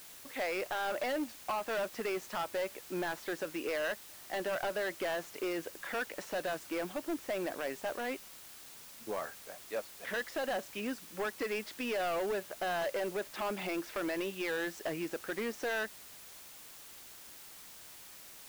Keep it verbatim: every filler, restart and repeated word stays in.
Okay, um, and author of today's topic, Masters of the Air. And our other guest is Kirk Sadusky. I hope I'm saying that right. Is that right? You are, yes. Kirk Sadusky, who's worked at H B O with uh, and with Tom Hanks for many years. Uh, he's a producer.